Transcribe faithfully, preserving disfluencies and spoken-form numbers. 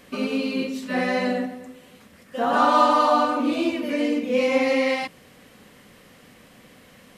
Kto mi wybierze?